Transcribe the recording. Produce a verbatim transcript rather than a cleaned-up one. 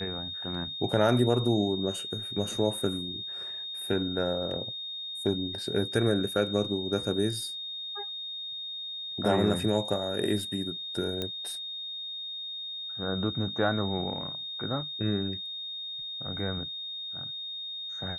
ايوه أيوة، تمام. وكان عندي برضو مش... مشروع في ال... في ال... في الترم اللي فات برضو داتابيز. ده عملنا ايوه فيه ايوه. موقع اي اس بي دوت نت. دوت نت يعني وكده. امم. آه، جامد. آه،